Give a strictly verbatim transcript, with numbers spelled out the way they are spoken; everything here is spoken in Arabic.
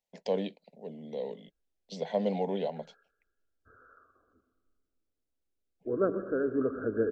الطريق وال- والازدحام المروري عامة. والله بص، انا عايز اقول لك حاجه.